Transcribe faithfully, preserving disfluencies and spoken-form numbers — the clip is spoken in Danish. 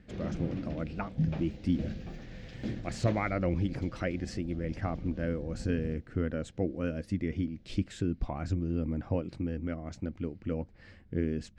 spørgsmål, der var langt vigtigere. Og så var der nogle helt konkrete ting i valgkampen, der jo også øh, kørte af sporet, altså de der helt kiksede pressemøder, man holdt med, med resten af Blå Blok. Øh,